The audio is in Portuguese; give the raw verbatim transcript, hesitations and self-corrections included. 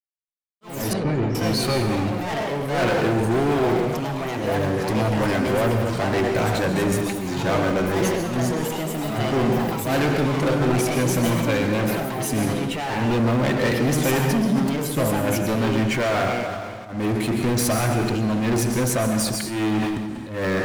É isso aí, é isso aí, mano. Cara, eu vou é, tomar banho agora, pra deitar já desde já vai dar vez. Valeu pelo pelo esquecimento aí, né? Assim, ainda não, é, é, isso aí é tudo muito pessoal, né? Ajudando a gente a, a meio que pensar de outras maneiras e pensar nisso que é,